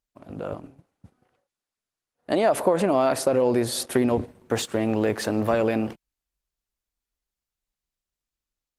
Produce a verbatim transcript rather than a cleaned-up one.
And, um, and yeah, of course, you know, I started all these three note per string licks and violin.